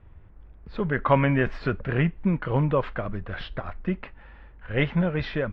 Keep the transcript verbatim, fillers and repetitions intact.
So, wir kommen jetzt zur dritten Grundaufgabe der Statik, rechnerische